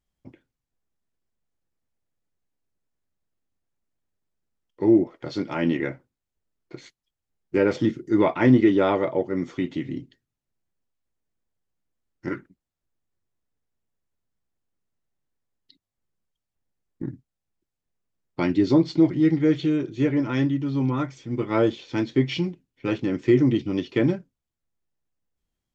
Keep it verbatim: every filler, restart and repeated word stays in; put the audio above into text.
Oh, das sind einige. Das, ja, das lief über einige Jahre auch im Free T V. Hm. Hm. Fallen dir sonst noch irgendwelche Serien ein, die du so magst im Bereich Science Fiction? Vielleicht eine Empfehlung, die ich noch nicht kenne?